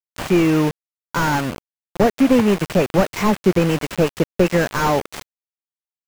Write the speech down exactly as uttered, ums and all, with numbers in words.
to, um, what do they need to take? What test do they need to take to figure out